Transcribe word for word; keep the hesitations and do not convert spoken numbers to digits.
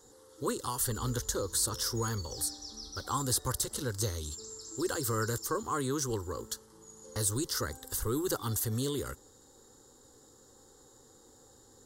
We often undertook such rambles, but on this particular day, we diverted from our usual route as we trekked through the unfamiliar.